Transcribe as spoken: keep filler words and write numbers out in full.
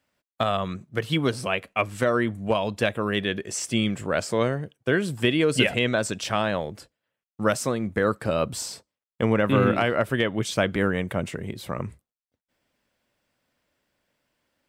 Um, but he was like a very well decorated, esteemed wrestler. There's videos yeah. of him as a child wrestling bear cubs in whatever, mm. I, I forget which Siberian country he's from.